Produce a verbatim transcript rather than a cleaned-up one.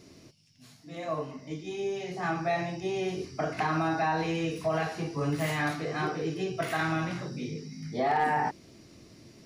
Piye Om, iki sampean iki pertama kali koleksi bonsai apik-apik iki pertamane kepiye? Ya